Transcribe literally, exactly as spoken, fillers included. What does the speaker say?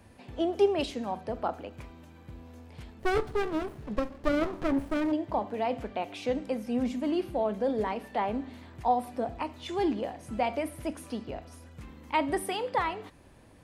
intimation of the public. Fourth one is the term concerning copyright protection is usually for the lifetime of the actual years, that is sixty years. At the same time,